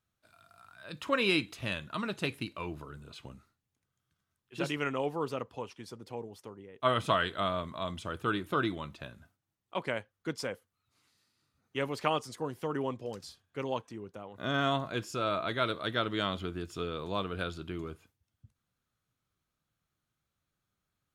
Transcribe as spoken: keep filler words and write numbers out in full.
Uh, twenty-eight ten. I'm going to take the over in this one. Is Just, that even an over or is that a push? Because you said the total was thirty-eight. Oh, sorry. Um, I'm sorry. thirty, thirty-one ten. Okay. Good save. You have Wisconsin scoring thirty-one points. Good luck to you with that one. Well, it's uh, I got to I got to be honest with you. It's uh, a lot of it has to do with